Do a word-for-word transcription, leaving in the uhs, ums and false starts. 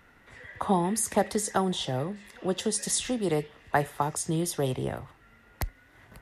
Combs kept his own show, which was distributed by Fox News Radio.